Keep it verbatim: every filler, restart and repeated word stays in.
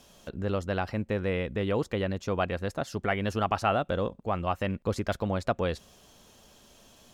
de los de la gente de, de Yoast, que ya han hecho varias de estas. Su plugin es una pasada, pero cuando hacen cositas como esta, pues